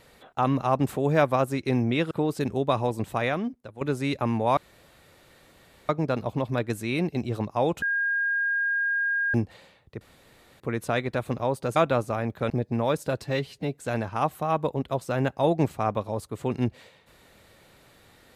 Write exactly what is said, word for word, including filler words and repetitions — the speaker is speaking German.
Am Abend vorher war sie in Merikus in Oberhausen feiern. Da wurde sie am Morgen dann auch nochmal gesehen in ihrem Auto. Die Polizei geht davon aus, dass er da sein könnte. Mit neuester Technik seine Haarfarbe und auch seine Augenfarbe rausgefunden.